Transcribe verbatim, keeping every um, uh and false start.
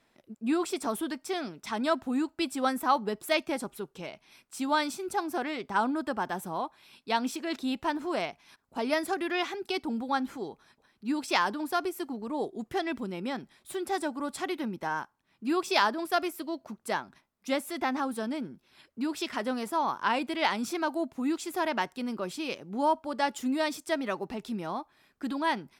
뉴욕시 저소득층 자녀 보육비 지원 사업 웹사이트에 접속해 지원 신청서를 다운로드 받아서 양식을 기입한 후에 관련 서류를 함께 동봉한 후 뉴욕시 아동서비스국으로 우편을 보내면 순차적으로 처리됩니다. 뉴욕시 아동서비스국 국장 제스 단하우저는 뉴욕시 가정에서 아이들을 안심하고 보육시설에 맡기는 것이 무엇보다 중요한 시점이라고 밝히며 그동안